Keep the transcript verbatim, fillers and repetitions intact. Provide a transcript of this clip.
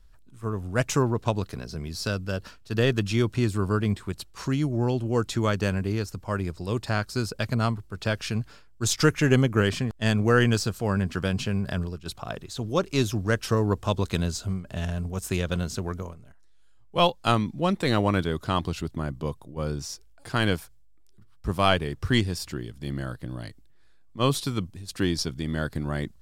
sort of retro-republicanism. You said that today the G O P is reverting to its pre-World War Two identity as the party of low taxes, economic protection, restricted immigration, and wariness of foreign intervention and religious piety. So what is retro-republicanism, and what's the evidence that we're going there? Well, um, one thing I wanted to accomplish with my book was kind of provide a prehistory of the American right. Most of the histories of the American right